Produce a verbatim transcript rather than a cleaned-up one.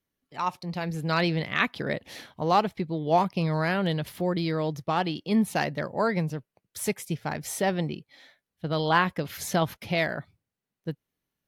oftentimes is not even accurate. A lot of people walking around in a forty year old's body inside their organs are sixty-five, seventy for the lack of self-care that